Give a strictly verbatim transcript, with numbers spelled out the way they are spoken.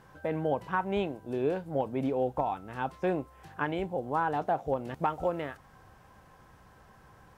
เป็นโหมดภาพนิ่งหรือโหมดวิดีโอก่อนนะครับซึ่งอันนี้ผมว่าแล้วแต่คนนะบางคนเนี่ย